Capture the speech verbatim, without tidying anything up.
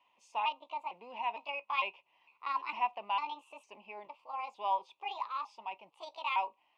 side because I do have a dirt bike. Um, I have the mounting system here in the floor as well. It's pretty awesome. I can take it out